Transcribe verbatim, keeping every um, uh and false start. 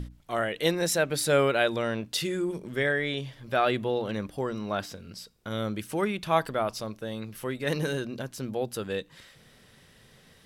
All right, in this episode, I learned two very valuable and important lessons. Um, before you talk about something, before you get into the nuts and bolts of it,